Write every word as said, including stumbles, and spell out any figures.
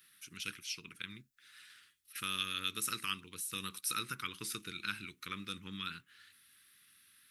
مشاكل في الشغل فاهمني. فده سألت عنه. بس انا كنت سألتك على قصة الاهل والكلام ده ان هم